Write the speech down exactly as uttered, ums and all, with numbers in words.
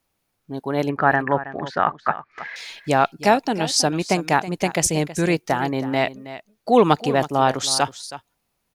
niin kuin elinkaaren loppuun saakka. Ja käytännössä, mitenkä, mitenkä siihen pyritään, niin ne kulmakivet laadussa